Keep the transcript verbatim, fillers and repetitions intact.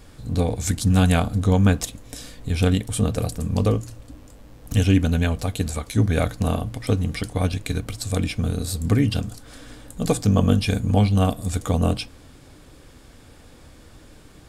do wyginania geometrii. Jeżeli usunę teraz ten model, jeżeli będę miał takie dwa cuby, jak na poprzednim przykładzie, kiedy pracowaliśmy z bridge'em, no to w tym momencie można wykonać